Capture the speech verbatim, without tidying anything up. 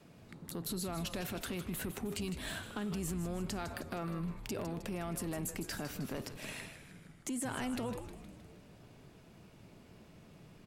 sozusagen stellvertretend für Putin an diesem Montag ähm, die Europäer und Zelensky treffen wird. Dieser Eindruck